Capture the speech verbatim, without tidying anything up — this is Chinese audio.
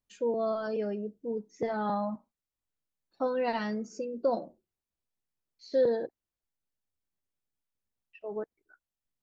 说有一部叫《怦然心动》，是说过。